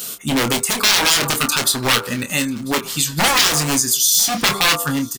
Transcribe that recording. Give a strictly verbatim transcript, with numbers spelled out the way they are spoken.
you know, they take on a lot of different types of work, and, and what he's realizing is it's super hard for him to